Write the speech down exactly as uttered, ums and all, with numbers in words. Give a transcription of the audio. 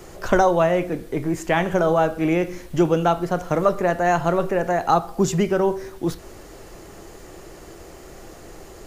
खड़ा हुआ है, एक एक स्टैंड खड़ा हुआ है आपके लिए, जो बंदा आपके साथ हर वक्त रहता है, हर वक्त रहता है, आप कुछ भी करो उस